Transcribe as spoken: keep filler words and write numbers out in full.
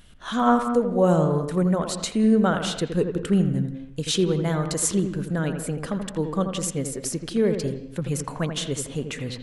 Half the world were not too much to put between them if she were now to sleep of nights in comfortable consciousness of security from his quenchless hatred.